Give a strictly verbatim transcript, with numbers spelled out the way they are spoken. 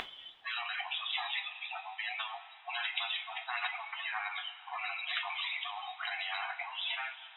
los recursos sociales estamos viendo una situación bastante complicada con el conflicto ucraniano-ruso.